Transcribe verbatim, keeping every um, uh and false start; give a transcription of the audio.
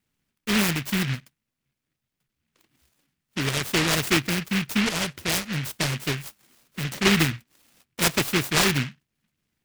and achievement. We also want to say thank you to our platinum sponsors, including Ephesus Lighting,